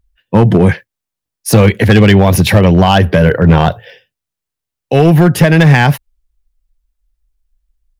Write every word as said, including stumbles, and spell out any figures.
Oh boy. So if anybody wants to try to live bet it or not, over ten and a half.